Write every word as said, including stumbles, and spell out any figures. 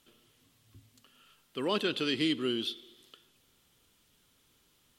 The writer to the Hebrews